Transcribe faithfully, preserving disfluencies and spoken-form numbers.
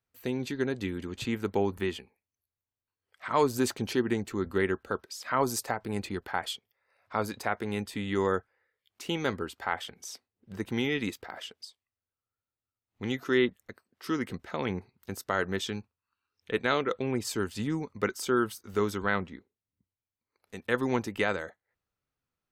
things you're going to do to achieve the bold vision. How is this contributing to a greater purpose? How is this tapping into your passion? How is it tapping into your team members' passions, the community's passions? When you create a truly compelling, inspired mission, it not only serves you, but it serves those around you. And everyone together